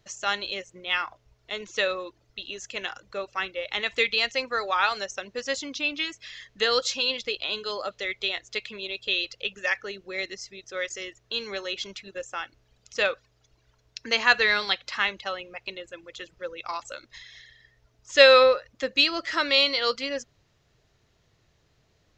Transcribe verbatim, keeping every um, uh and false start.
the sun is now. And so bees can go find it. And if they're dancing for a while and the sun position changes, they'll change the angle of their dance to communicate exactly where this food source is in relation to the sun. So they have their own like time-telling mechanism, which is really awesome. So the bee will come in, it'll do this